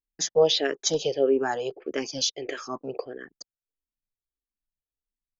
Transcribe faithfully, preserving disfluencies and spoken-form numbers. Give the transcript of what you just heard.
باشد چه کتابی برای کودکش انتخاب می‌کند.